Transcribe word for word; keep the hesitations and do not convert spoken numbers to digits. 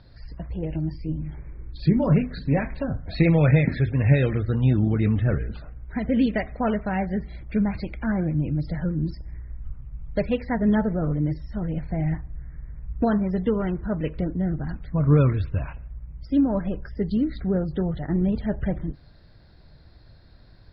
appeared on the scene. Seymour Hicks, the actor. Seymour Hicks has been hailed as the new William Terriss. I believe that qualifies as dramatic irony, Mister Holmes. But Hicks has another role in this sorry affair. One his adoring public don't know about. What role is that? Seymour Hicks seduced Will's daughter and made her pregnant.